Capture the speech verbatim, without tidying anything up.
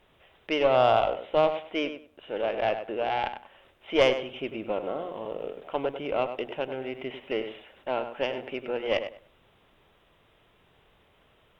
ပြီးတော့ soft state ဆိုတာကသူက C I T K B ပေါ့နော် Committee of Internally Displaced uh, Ukrainian People ရဲ့